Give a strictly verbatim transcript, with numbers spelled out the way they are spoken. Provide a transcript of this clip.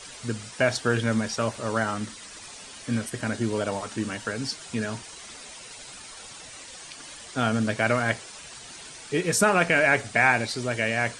the best version of myself around. And that's the kind of people that I want to be my friends, you know? Um, and like, I don't act, it, it's not like I act bad. It's just like I act